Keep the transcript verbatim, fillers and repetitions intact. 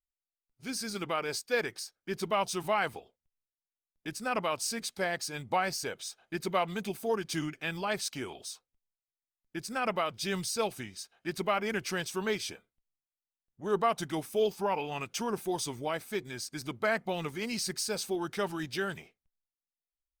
This isn't about aesthetics, it's about survival. It's not about six-packs and biceps, it's about mental fortitude and life skills. It's not about gym selfies, it's about inner transformation. We're about to go full throttle on a tour de force of why fitness is the backbone of any successful recovery journey.